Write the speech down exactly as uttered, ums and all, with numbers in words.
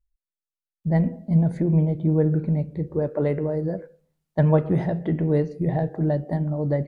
Then in a few minutes you will be connected to Apple Advisor. Then what you have to do is you have to let them know that